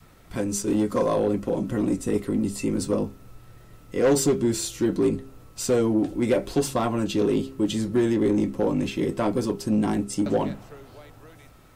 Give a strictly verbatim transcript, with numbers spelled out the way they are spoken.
Pence, so you've got that all-important penalty taker in your team as well. It also boosts dribbling, so we get plus five on agility, which is really, really important this year. That goes up to ninety-one.